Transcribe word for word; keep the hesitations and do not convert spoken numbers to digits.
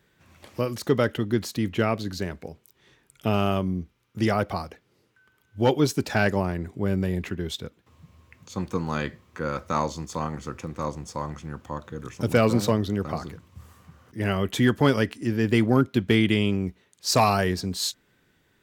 Let's go back to a good Steve Jobs example. Um, the iPod. What was the tagline when they introduced it? Something like a thousand songs or ten thousand songs in your pocket or something. A thousand like songs in your thousand. pocket. You know, to your point, like they, they weren't debating size and